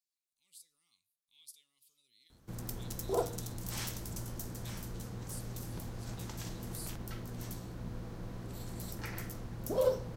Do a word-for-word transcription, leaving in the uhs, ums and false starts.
I want to stick around. I want to stay around for another year.